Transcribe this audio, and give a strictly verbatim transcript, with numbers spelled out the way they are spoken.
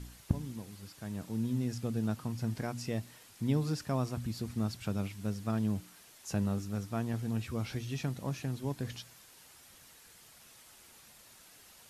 pomimo uzyskania unijnej zgody na koncentrację, nie uzyskała zapisów na sprzedaż w wezwaniu. Cena z wezwania wynosiła sześćdziesiąt osiem złotych